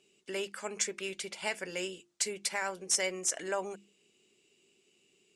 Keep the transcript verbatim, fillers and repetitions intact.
Lee contributed heavily to Townshend's long